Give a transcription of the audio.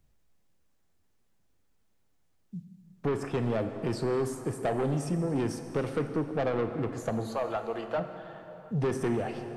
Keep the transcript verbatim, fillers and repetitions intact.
Pues genial, eso es, está buenísimo y es perfecto para lo, lo que estamos hablando ahorita de este viaje.